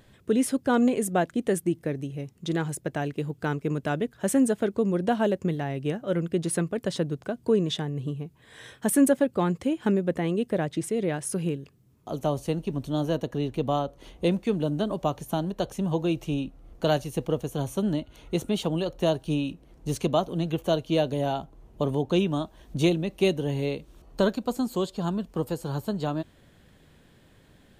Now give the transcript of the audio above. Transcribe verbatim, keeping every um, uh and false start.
Police हुक्काम ने इस बात की तस्दीक कर दी है। जिन्ना हस्पताल के हुक्काम के मुताबिक हसन जफ़र को मुर्दा हालत में लाया गया और उनके जिस्म पर तशद्दुद का कोई निशान नहीं है। हसन जफ़र कौन थे, हमें बताएंगे कराची से रियाज सुहेल। अल्ताफ़ हुसैन की मुतनाज़ा तकरीर के बाद एम क्यू एम लंदन और पाकिस्तान में तकसीम हो गई थी। कराची से प्रोफेसर हसन ने इसमें शमूलियत अख्तियार की, जिसके बाद उन्हें गिरफ्तार किया गया और वो कई माह जेल में कैद रहे। तरक्की पसंद सोच के हामिद प्रोफेसर हसन जामे